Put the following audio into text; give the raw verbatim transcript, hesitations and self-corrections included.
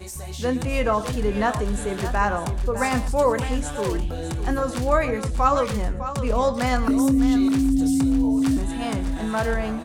Then Theodulf heeded nothing save the battle, but ran forward hastily, and those warriors followed him. The old man in his hand and muttering,